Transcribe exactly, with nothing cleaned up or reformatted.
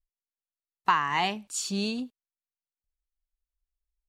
白棋